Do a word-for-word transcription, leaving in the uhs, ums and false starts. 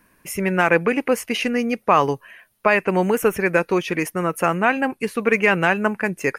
Семинары были посвящены Непалу, поэтому мы сосредоточились на национальном и субрегиональном контексте.